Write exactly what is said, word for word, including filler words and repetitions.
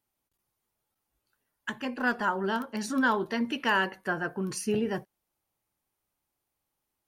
Aquest retaule és una autèntica acta de concili de Trento.